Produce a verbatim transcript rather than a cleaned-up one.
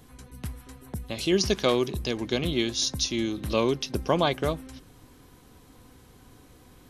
Now here's the code that we're going to use to load to the ProMicro.